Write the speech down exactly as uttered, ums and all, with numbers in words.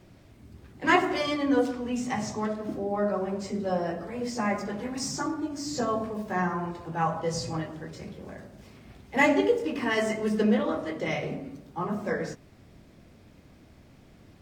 And I've been in those police escorts before, going to the gravesides, but there was something so profound about this one in particular. And I think it's because it was the middle of the day on a Thursday.